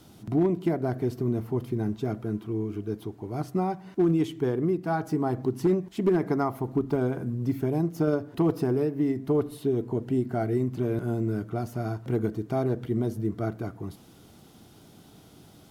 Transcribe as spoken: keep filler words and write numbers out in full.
bun, chiar dacă este un efort financiar pentru județul Covasna. Unii își permit, alții mai puțin și bine că n-au făcut diferență. Toți elevii, toți copiii care intră în clasa pregătitoare primesc din partea Constituției.